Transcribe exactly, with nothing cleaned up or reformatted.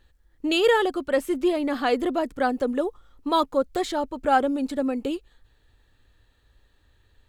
నేరాలకు ప్రసిద్ధి అయిన హైదరాబాద్ ప్రాంతంలో మా కొత్త షాపు ప్రారంభించడమంటే...